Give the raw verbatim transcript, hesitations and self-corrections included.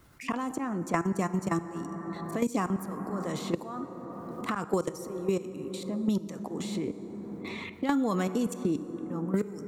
沙拉酱讲讲讲里分享走过的时光，踏过的岁月与生命的故事，让我们一起融入